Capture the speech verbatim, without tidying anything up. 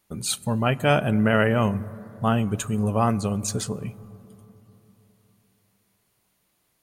Formica and Maraone, lying between Levanzo and Sicily.